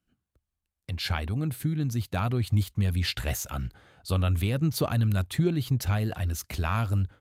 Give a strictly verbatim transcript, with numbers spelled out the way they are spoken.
Entscheidungen fühlen sich dadurch nicht mehr wie Stress an, sondern werden zu einem natürlichen Teil eines klaren